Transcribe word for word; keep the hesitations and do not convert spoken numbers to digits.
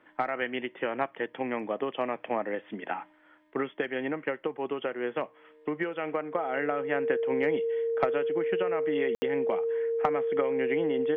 아랍에미리트연합 대통령과도 전화통화를 했습니다. 브루스 대변인은 별도 보도자료에서 루비오 장관과 알라흐얀 대통령이 가자지구 휴전 합의의 이행과 하마스가 억류 중인 인질